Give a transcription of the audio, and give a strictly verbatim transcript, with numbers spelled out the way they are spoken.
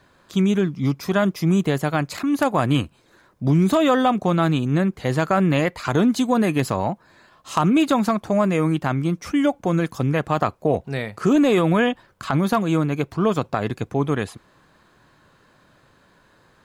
기밀을 유출한 주미 대사관 참사관이 문서 열람 권한이 있는 대사관 내의 다른 직원에게서 한미 정상통화 내용이 담긴 출력본을 건네받았고 네. 그 내용을 강효상 의원에게 불러줬다 이렇게 보도를 했습니다.